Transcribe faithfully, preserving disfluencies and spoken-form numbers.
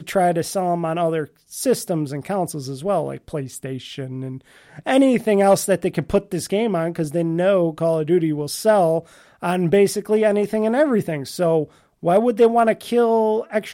try to sell them on other systems and consoles as well, like PlayStation and anything else that they could put this game on, because they know Call of Duty will sell on basically anything and everything. So why would they want to kill extra